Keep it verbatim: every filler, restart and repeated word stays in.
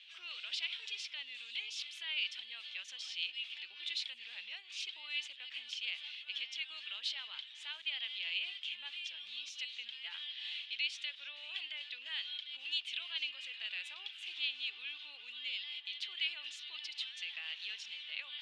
후 러시아 현지 시간으로는 십사일 저녁 여섯 시, 그리고 호주 시간으로 하면 십오일 새벽 한 시에 개최국 러시아와 사우디아라비아의 개막전이 시작됩니다. 이를 시작으로 한 달 동안 공이 들어가는 것에 따라서 세계인이 울고 웃는 이 초대형 스포츠 축제가 이어지는데요.